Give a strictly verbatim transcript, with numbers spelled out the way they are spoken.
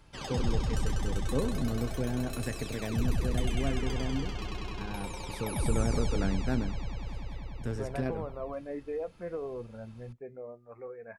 por lo que se cortó, no lo fuera, o sea, que el regaño no fuera igual de grande a solo, solo haber roto la ventana. Entonces, suena claro. como una buena idea, pero realmente no, no lo era.